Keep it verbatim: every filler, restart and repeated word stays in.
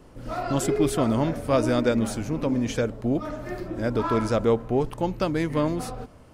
não se posiciona. Vamos fazer uma denúncia junto ao Ministério Público, né, doutora Isabel Porto, como também vamos